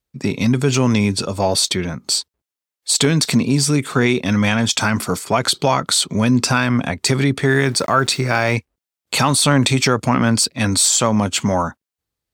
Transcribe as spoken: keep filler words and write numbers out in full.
The individual needs of all students. Students can easily create and manage time for flex blocks, win time, activity periods, R T I, counselor and teacher appointments, and so much more.